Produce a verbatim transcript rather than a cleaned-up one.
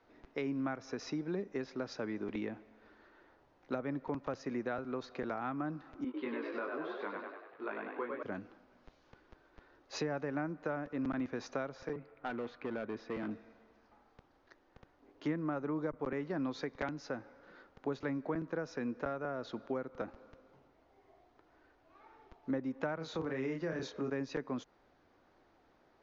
e inmarcesible es la sabiduría. La ven con facilidad los que la aman y quienes la buscan la encuentran. Se adelanta en manifestarse a los que la desean. Quien madruga por ella no se cansa, pues la encuentra sentada a su puerta. Meditar sobre ella es prudencia con